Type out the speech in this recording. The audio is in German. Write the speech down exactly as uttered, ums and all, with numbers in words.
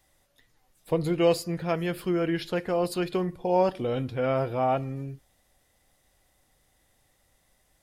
Von Südosten kam hier früher die Strecke aus Richtung Portland heran.